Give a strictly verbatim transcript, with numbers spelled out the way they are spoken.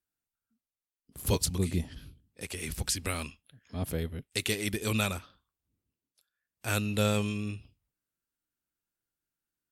Fox Boogie, aka Foxy Brown, my favorite, aka the Il Nana, and um,